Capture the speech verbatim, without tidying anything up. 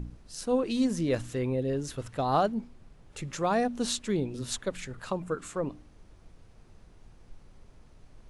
So easy a thing it is with God to dry up the streams of Scripture comfort from